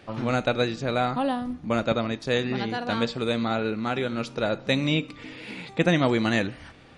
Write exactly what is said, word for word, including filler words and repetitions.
Bona tarda, Gisela. Hola. Bona tarda, Meritxell. Bona tarda. I també saludem al Mario, el nostre tècnic. Què tenim avui, Manel?